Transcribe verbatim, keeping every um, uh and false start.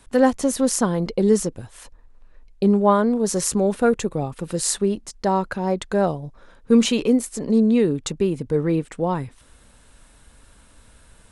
The letters were signed Elizabeth. In one was a small photograph of a sweet, dark-eyed girl whom she instantly knew to be the bereaved wife.